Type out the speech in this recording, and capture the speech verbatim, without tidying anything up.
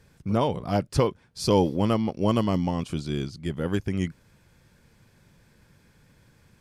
No, I told. So one of my, one of my mantras is give everything you